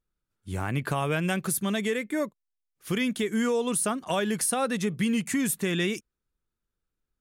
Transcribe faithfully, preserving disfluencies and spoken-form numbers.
Yani kahvenden kısmına gerek yok. Frink'e üye olursan aylık sadece bin iki yüz T L'ye